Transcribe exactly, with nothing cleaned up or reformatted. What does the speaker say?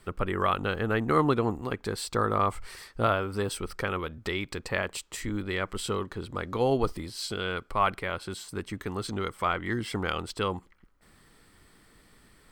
Putty Ratna, and I normally don't like to start off uh, this with kind of a date attached to the episode, because my goal with these uh, podcasts is that you can listen to it five years from now and still